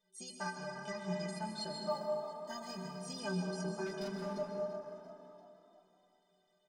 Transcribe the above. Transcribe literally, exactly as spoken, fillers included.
知白人家係嘅深水埗，但係唔知有冇小巴經過。